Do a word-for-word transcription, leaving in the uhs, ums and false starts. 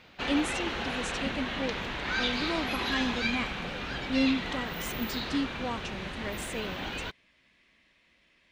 Instinct has taken hold. A little behind the neck, Lynn darts into deep water with her assailant.